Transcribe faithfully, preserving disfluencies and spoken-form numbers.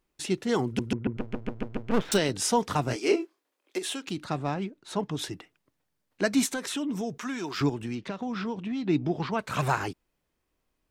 société en deux possèdent sans travailler et ceux qui travaillent sans posséder. La distinction ne vaut plus aujourd'hui, car aujourd'hui les bourgeois travaillent.